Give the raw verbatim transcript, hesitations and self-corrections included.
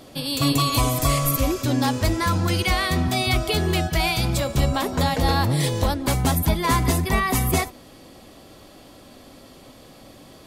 Siento una pena muy grande aquí en mi pecho, me matará cuando pase la desgracia.